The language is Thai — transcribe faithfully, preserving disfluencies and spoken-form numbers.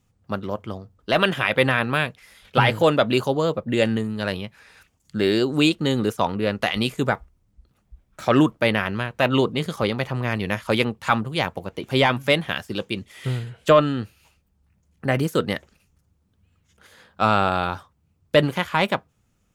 มันลดลงและมันหายไปนานมากหลายคนแบบรีคอเวอร์แบบเดือนนึงอะไรเงี้ยหรือวีคนึงหรือสองเดือนแต่อันนี้คือแบบเขาหลุดไปนานมากแต่หลุดนี่คือเขายังไปทำงานอยู่นะเขายังทำทุกอย่างปกติพยายามเฟ้นหาศิลปินจนในที่สุดเนี่ยเอ่อเป็นคล้ายๆกับ